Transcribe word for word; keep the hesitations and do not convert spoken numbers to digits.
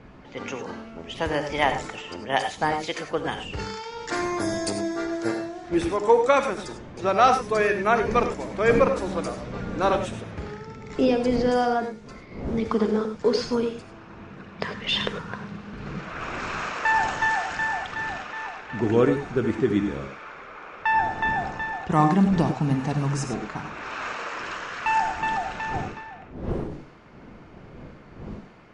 Te čuo. Šta da ti radim? Snaći se kako znaš. Mi smo kao u kafesu. Za nas to je najmrtvo. To je mrtvo za nas. Naročito. I ja bih željela neko da me usvoji. Da bih željela. Govori da bih te video. Program dokumentarnog zvuka.